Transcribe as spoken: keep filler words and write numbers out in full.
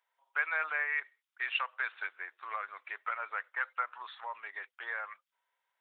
Penelei és a pé cé dé tulajdonképpen, ezek ketten, plusz van még egy pé em